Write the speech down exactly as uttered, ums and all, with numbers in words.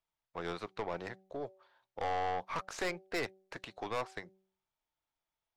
뭐 연습도 많이 했고 어 학생 때 특히 고등학생